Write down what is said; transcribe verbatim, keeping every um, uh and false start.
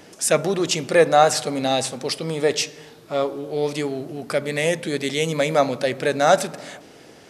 sa budućim prednacrtom i nacrtom, pošto mi već ovdje u kabinetu i odjeljenjima imamo taj prednacrt.